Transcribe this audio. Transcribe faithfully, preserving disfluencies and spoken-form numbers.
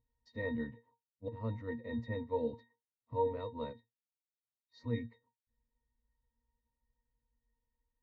Standard, one hundred ten volt, home outlet. Sleek.